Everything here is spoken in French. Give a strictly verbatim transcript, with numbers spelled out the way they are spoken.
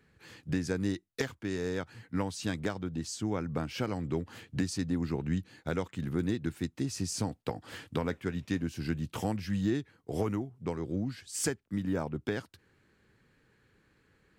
Des années R P R, l'ancien garde des Sceaux Albin Chalandon, décédé aujourd'hui alors qu'il venait de fêter ses cent ans. Dans l'actualité de ce jeudi trente juillet, Renault dans le rouge, sept milliards de pertes.